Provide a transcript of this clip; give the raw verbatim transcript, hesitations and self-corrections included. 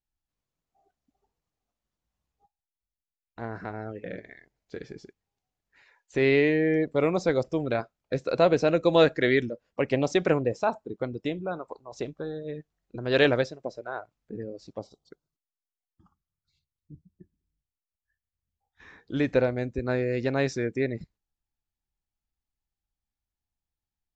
Ajá, bien. Sí, sí, sí. Sí, pero uno se acostumbra. Est- Estaba pensando en cómo describirlo, porque no siempre es un desastre. Cuando tiembla, no, no siempre, la mayoría de las veces no pasa nada, pero sí pasa. Sí. Literalmente nadie, ya nadie se detiene.